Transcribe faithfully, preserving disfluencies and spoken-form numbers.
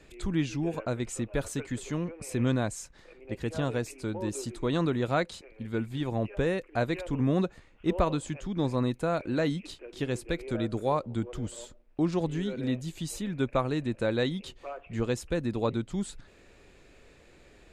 tous les jours avec ces persécutions, ces menaces. Les chrétiens restent des citoyens de l'Irak, ils veulent vivre en paix avec tout le monde et par-dessus tout dans un État laïque qui respecte les droits de tous. Aujourd'hui, il est difficile de parler d'État laïque, du respect des droits de tous,